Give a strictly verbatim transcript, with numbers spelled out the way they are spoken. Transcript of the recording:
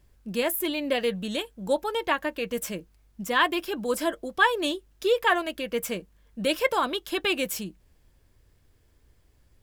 Gas সিলিন্ডারের বিলে গোপনে টাকা কেটেছে যা দেখে বোঝার উপায় নেই কী কারণে কেটেছে। দেখে তো আমি ক্ষেপে গেছি!